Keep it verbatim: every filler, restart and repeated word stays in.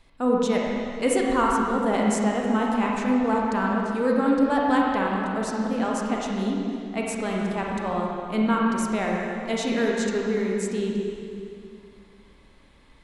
Oh, Jip, is it possible that instead of my capturing Black Donald, you were going to let Black Donald or somebody else catch me? Exclaimed Capitola, in mock despair, as she urged her wearied steed.